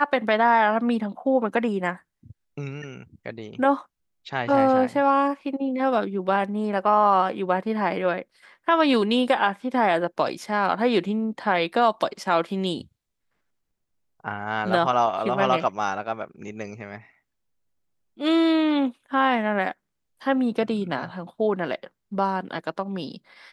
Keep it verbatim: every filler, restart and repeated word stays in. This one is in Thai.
ถ้าเป็นไปได้แล้วถ้ามีทั้งคู่มันก็ดีนะอืมก็ดีเนอะใช่เออใช่ใช่ใช่ว่าที่นี่ถ้าแบบอยู่บ้านนี่แล้วก็อยู่บ้านที่ไทยด้วยถ้ามาอยู่นี่ก็อาที่ไทยอาจจะปล่อยเช่าถ้าอยู่ที่ไทยก็ปล่อยเช่าที่นี่อ่าแล้วเนอะพอเราแล้วพอเราคิดว่าไงกลับมาแล้วก็แบบนิดนึงใช่ไหมอืมใช่นั่นแหละถ้ามีก็ดีนะทั้งคู่นั่นแหละบ้านอาจก็ต้องมี